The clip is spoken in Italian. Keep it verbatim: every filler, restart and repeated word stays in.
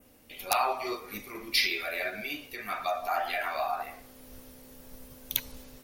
L'audio riproduceva realmente una battaglia navale.